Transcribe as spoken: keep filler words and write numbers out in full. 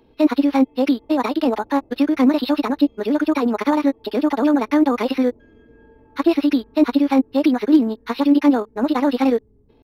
せんはちじゅうさん、ジェーピー、A は大気圏を突破、宇宙空間まで飛翔した後、無重力状態にもかかわらず、地球上と同様の落下運動を開始する。はちエスシーピー、せんはちじゅうさん、ジェーピー のスクリーンに、発射準備完了、の文字が表示される。